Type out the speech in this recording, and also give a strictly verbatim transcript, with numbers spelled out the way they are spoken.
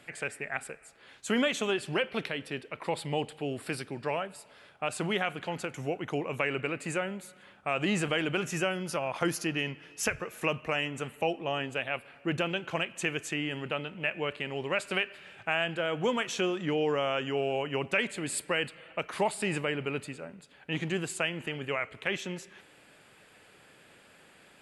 access the assets. So we make sure that it's replicated across multiple physical drives. Uh, so we have the concept of what we call availability zones. Uh, these availability zones are hosted in separate floodplains and fault lines. They have redundant connectivity and redundant networking and all the rest of it. And uh, we'll make sure that your, uh, your, your data is spread across these availability zones. And you can do the same thing with your applications.